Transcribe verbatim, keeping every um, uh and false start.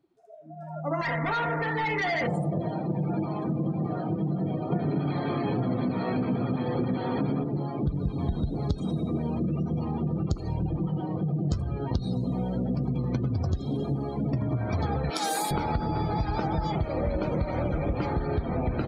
All right, round the